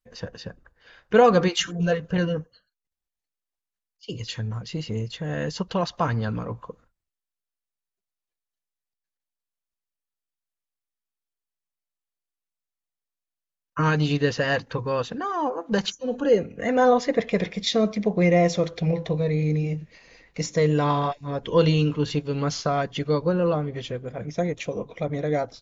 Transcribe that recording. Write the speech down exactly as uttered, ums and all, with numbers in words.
Sì, sì. Però capisci, vuole andare il periodo... Sì che c'è il mare, sì, sì, c'è sotto la Spagna il Marocco. Ah, dici deserto, cose. No, vabbè, ci sono pure... Eh, ma lo sai perché? Perché ci sono tipo quei resort molto carini, che stai là, all inclusive, massaggi, co- quello là mi piacerebbe fare. Chissà che c'ho con la mia ragazza.